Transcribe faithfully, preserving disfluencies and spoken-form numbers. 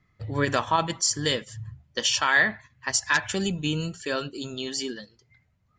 Where the Hobbits Live: The Shire has actually been filmed in New Zealand.